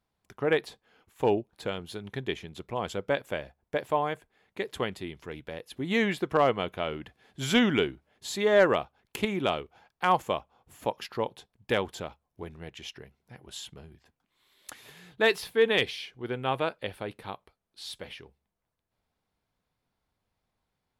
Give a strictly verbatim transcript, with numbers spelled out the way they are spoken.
the credit. Full terms and conditions apply. So Betfair, bet five, get twenty in free bets. We use the promo code Zulu, Sierra, Kilo, Alpha, Foxtrot, Delta when registering. That was smooth. Let's finish with another F A Cup special.